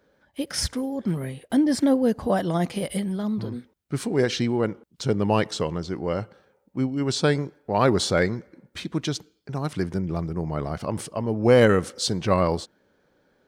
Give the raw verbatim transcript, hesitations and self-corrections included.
Extraordinary. And there's nowhere quite like it in London. Before we actually went turn the mics on, as it were, we, we were saying, well, I was saying, people just, you know, I've lived in London all my life. I'm I'm aware of Saint Giles.